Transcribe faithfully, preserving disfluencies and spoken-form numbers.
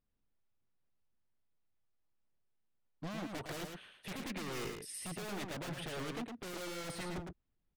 Mm, ok. Fíjate que sí tuve mi etapa de escuchar el Weeknd, pero siento